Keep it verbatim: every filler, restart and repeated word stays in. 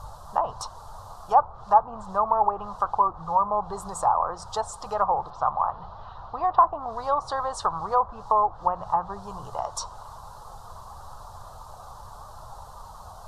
night. Yep, that means no more waiting for, quote, normal business hours just to get a hold of someone. We are talking real service from real people whenever you need it.